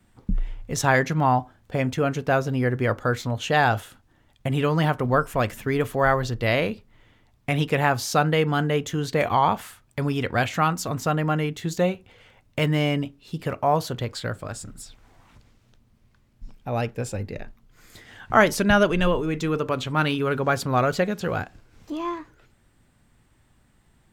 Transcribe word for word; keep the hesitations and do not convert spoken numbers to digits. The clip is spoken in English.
is hire Jamal, pay him two hundred thousand dollars a year to be our personal chef, and he'd only have to work for like three to four hours a day, and he could have Sunday, Monday, Tuesday off, and we eat at restaurants on Sunday, Monday, Tuesday, and then he could also take surf lessons. I like this idea. All right, so now that we know what we would do with a bunch of money, you want to go buy some lotto tickets or what? Yeah.